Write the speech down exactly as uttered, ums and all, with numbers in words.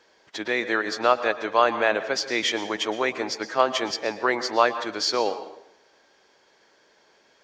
Today there is not that divine manifestation which awakens the conscience and brings life to the soul.